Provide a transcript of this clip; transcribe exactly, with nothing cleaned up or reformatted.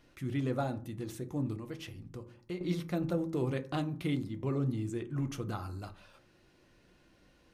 più rilevanti del secondo Novecento è il cantautore anch'egli bolognese Lucio Dalla.